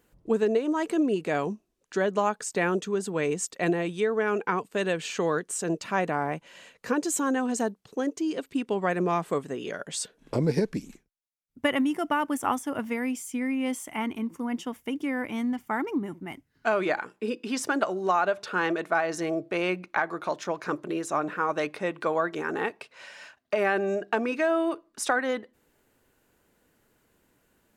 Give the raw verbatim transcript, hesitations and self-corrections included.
With a name like Amigo, dreadlocks down to his waist, and a year-round outfit of shorts and tie-dye, Contisano has had plenty of people write him off over the years. I'm a hippie. But Amigo Bob was also a very serious and influential figure in the farming movement. Oh, yeah. He, he spent a lot of time advising big agricultural companies on how they could go organic. And Amigo started